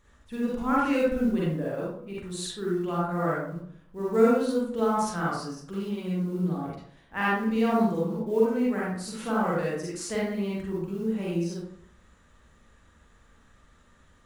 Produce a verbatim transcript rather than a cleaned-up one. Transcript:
Through the partly open window, it was screwed like our own, were rows of glass houses gleaming in moonlight, and beyond them orderly ranks of flower beds extending into a blue haze of